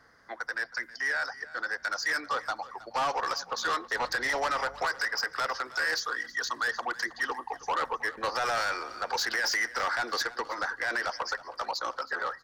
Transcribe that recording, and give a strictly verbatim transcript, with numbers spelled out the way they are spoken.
que tener tranquilidad, las gestiones se están haciendo, estamos preocupados por la situación, hemos tenido buenas respuestas, hay que ser claro frente a eso, y eso me deja muy tranquilo, muy conforme, porque nos da la, la posibilidad de seguir trabajando, ¿cierto?, con las ganas y la fuerza que nos estamos haciendo hasta el día de hoy.